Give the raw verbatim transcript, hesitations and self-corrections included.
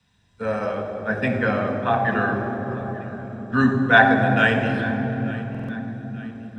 uh, I think, a popular uh, group back in the nineties.